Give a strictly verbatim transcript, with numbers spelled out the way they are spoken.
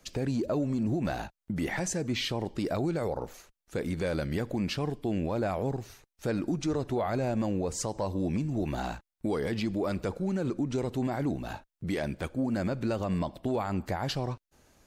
اشتري أو منهما بحسب الشرط أو العرف، فإذا لم يكن شرط ولا عرف فالأجرة على من وسطه منهما. ويجب أن تكون الأجرة معلومة بأن تكون مبلغا مقطوعا كعشرة